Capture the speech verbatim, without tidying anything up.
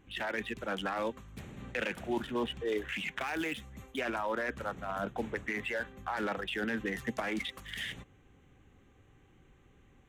realizar ese traslado de recursos eh, fiscales y a la hora de trasladar competencias a las regiones de este país.